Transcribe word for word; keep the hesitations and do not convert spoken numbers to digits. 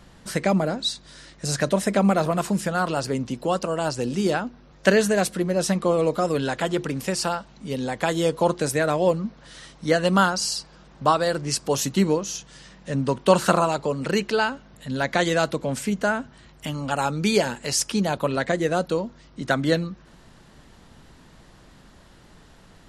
catorce cámaras. Esas catorce cámaras van a funcionar las veinticuatro horas del día. Tres de las primeras se han colocado en la calle Princesa y en la calle Cortes de Aragón. Y además va a haber dispositivos en Doctor Cerrada con Ricla, en la calle Dato con Fita, en Gran Vía, esquina con la calle Dato, y también